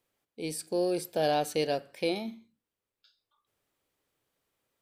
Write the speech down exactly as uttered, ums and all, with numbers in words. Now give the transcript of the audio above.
इसको इस तरह से रखें।